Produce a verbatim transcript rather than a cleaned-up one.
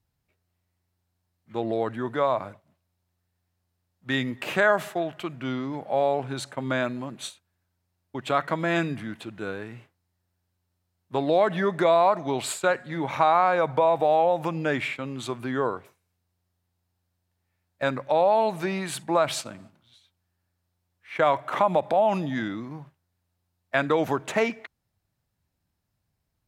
the Lord your God, being careful to do all his commandments, which I command you today. The Lord your God will set you high above all the nations of the earth. And all these blessings shall come upon you and overtake